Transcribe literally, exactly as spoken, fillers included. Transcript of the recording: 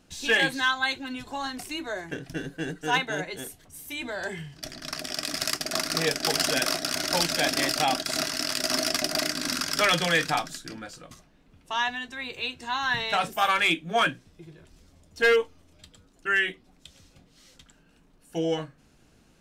He Shakes. does not like when you call him Sieber. Cyber, it's Sieber. Yeah, post that. Post that, add tops. No, no, don't add tops. You'll mess it up. Five and a three, eight times. Top spot on eight. One. You can do it. Two. Three. Four.